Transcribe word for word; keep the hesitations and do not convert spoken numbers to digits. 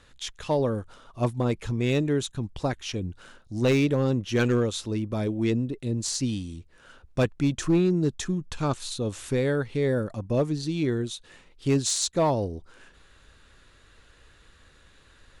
color of my commander's complexion laid on generously by wind and sea, but between the two tufts of fair hair above his ears, his skull,